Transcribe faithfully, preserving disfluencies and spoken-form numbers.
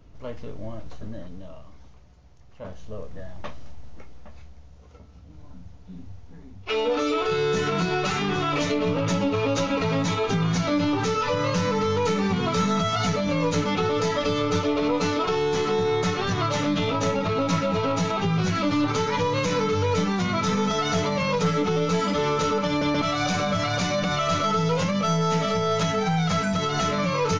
play through it once and then uh, try to slow it down. One, two,